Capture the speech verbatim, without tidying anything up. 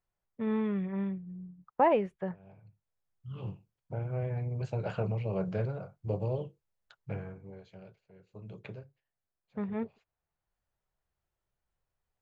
امم أمم. كويس ده. اه آه، يعني مثلا آخر مرة ودانا بابا آه، شغال في فندق كده، شكله مهم. تحفة.